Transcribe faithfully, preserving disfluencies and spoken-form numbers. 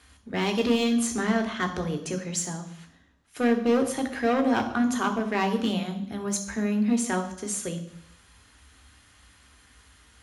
Raggedy Ann smiled happily to herself, for Boots had curled up on top of Raggedy Ann and was purring herself to sleep.